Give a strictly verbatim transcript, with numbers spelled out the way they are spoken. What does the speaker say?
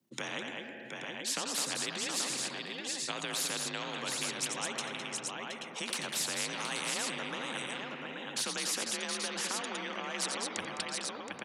Beg? Beg? Some said it is. Others said no, but he is like it. He kept saying, I am the man. So they said to him, then how were your eyes opened?